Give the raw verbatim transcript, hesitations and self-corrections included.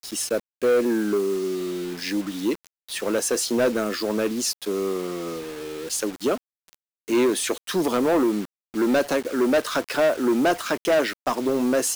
qui s'appelle, euh, j'ai oublié, sur l'assassinat d'un journaliste euh, saoudien, et surtout vraiment le, le, matraca, le, matraca, le matraquage pardon, massif